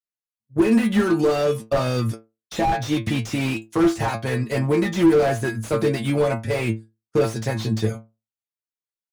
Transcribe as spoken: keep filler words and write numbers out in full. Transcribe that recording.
when did your love of ChatGPT first happen, and when did you realize that it's something that you want to pay close attention to?